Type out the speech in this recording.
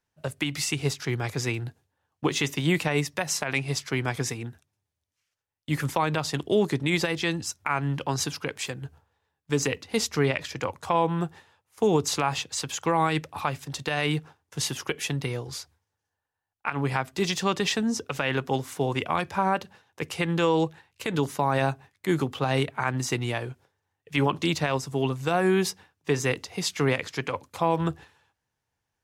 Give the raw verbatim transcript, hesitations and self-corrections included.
of B B C History magazine, which is the U K's best-selling history magazine. You can find us in all good newsagents and on subscription. Visit historyextra.com forward slash subscribe hyphen today for subscription deals. And we have digital editions available for the iPad, the Kindle, Kindle Fire, Google Play and Zinio. If you want details of all of those, visit historyextra.com